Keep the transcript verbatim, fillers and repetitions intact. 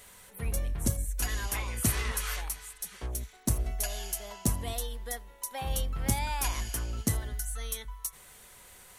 Remixes, kinda like Summerfest. Baby, baby, baby. You know what I'm saying?